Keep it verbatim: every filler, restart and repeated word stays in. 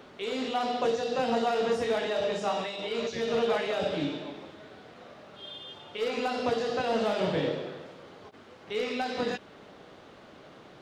एक लाख पचहत्तर हजार रुपए से गाड़ी आपके सामने, एक क्षेत्र गाड़ी आपकी एक लाख पचहत्तर हजार रुपए, एक लाख पचहत्तर